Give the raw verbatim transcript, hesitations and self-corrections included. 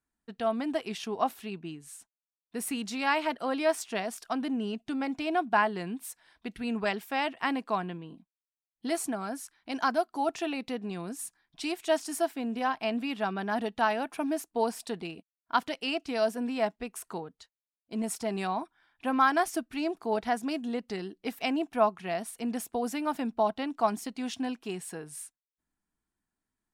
determine the issue of freebies. The C G I had earlier stressed on the need to maintain a balance between welfare and economy. Listeners, in other court-related news, Chief Justice of India N V Ramana retired from his post today after eight years in the Apex Court. In his tenure, Ramana's Supreme Court has made little, if any, progress in disposing of important constitutional cases.